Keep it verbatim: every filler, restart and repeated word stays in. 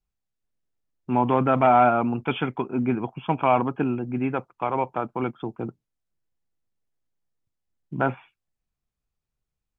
الموضوع ده بقى منتشر ك- جد- خصوصا في العربيات الجديدة بالكهرباء بتاعت فولكس وكده. بس